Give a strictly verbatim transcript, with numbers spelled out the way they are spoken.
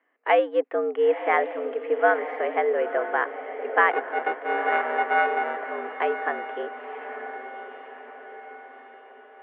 ꯑꯩꯒꯤ ꯇꯨꯡꯒꯤ ꯁꯦꯜ ꯊꯨꯝꯒꯤ ꯐꯤꯕꯝ ꯁꯣꯏꯍꯜꯂꯣꯏꯗꯧꯕ ꯏꯄꯥ ꯏꯄꯨꯒꯤ ꯁꯦꯜ ꯊꯨꯝ ꯑꯩ ꯐꯪꯈꯤ